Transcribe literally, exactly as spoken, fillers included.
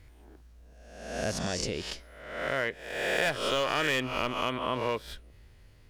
That's my take. Alright. Yeah, so I'm in. I'm, I'm, I'm hooked.